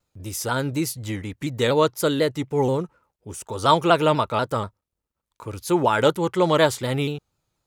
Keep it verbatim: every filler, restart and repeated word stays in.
दिसान दीस जी.डी.पी. देंवत चल्ल्या ती पळोवन हुस्को जावंक लागला म्हाका आतां. खर्च वाडत वतलो मरे असल्यांनी.